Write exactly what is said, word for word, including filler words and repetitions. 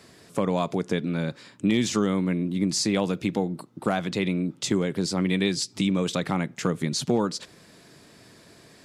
photo op with it in the newsroom, and you can see all the people gravitating to it because, I mean, it is the most iconic trophy in sports.